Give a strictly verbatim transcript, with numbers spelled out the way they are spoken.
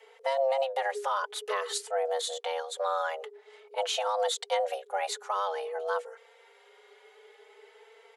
Then many bitter thoughts passed through Missus Dale's mind, and she almost envied Grace Crawley, her lover.